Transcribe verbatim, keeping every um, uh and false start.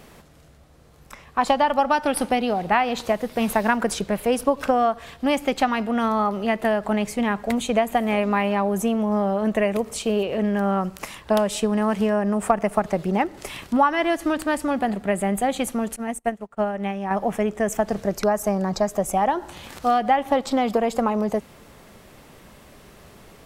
Așadar, bărbatul superior, da? Ești atât pe Instagram cât și pe Facebook. Nu este cea mai bună, iată, conexiune acum și de asta ne mai auzim întrerupt și, în, și uneori nu foarte, foarte bine. Muamer, eu îți mulțumesc mult pentru prezență și îți mulțumesc pentru că ne-ai oferit sfaturi prețioase în această seară. De altfel, cine își dorește mai multe